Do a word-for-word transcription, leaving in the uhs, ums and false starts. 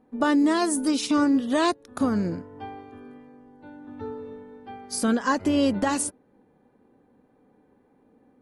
با نزدشان رد کن. صنعت دست